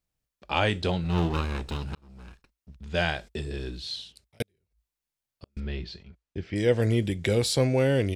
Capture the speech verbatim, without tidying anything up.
I don't know why I don't have a Mac. That is amazing. If you ever need to go somewhere and you